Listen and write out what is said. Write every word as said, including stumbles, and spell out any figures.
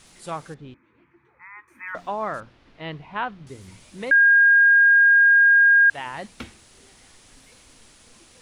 Socrates. And there are, and have been, many bad